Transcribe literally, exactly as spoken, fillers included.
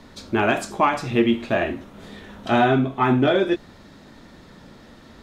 Now that's quite a heavy claim. Um, I know that